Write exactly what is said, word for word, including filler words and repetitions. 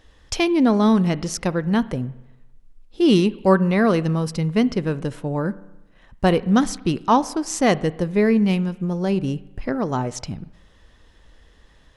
Tanyun alone had discovered nothing. He, ordinarily the most inventive of the four, but it must be also said that the very name of Milady paralyzed him.